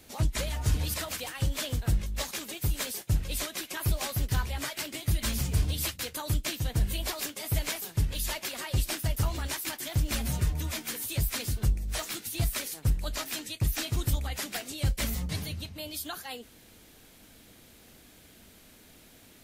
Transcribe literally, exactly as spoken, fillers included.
Und wer? Ich kauf dir einen Ring, doch du willst ihn nicht. Ich hol Picasso aus dem Grab, er malt ein Bild für dich. Ich schick dir tausend Briefe, zehntausend S M S. Ich schreib dir, hi, ich bin's dein Traum, Mann, lass mal treffen jetzt. Du interessierst mich, doch du zierst dich. Und trotzdem geht es mir gut, sobald du bei mir bist. Bitte gib mir nicht noch ein